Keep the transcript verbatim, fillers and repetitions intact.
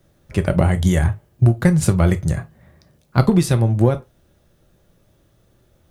kita bahagia, bukan sebaliknya. Aku bisa membuat